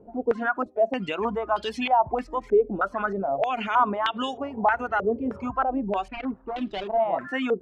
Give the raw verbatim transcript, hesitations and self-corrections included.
आपको कुछ ना कुछ पैसे जरूर देगा, तो इसलिए आपको इसको फेक मत समझना। और हाँ, मैं आप लोगों को एक बात बता दूं कि इसके ऊपर अभी बहुत सारे स्कैम चल रहे हैं।